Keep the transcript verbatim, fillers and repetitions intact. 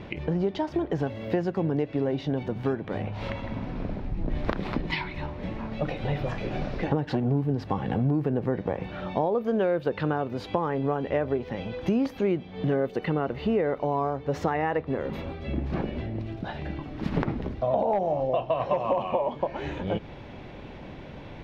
The adjustment is a physical manipulation of the vertebrae. There we go. Okay, lay flat. Okay. I'm actually moving the spine. I'm moving the vertebrae. All of the nerves that come out of the spine run everything. These three nerves that come out of here are the sciatic nerve. Let it go. Oh! oh.